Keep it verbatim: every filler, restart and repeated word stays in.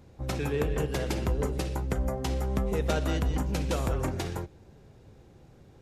Clear that love if I didn't, darling.